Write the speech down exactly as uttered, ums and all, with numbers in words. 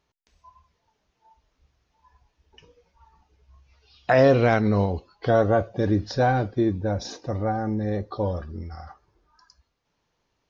Erano caratterizzati da strane corna.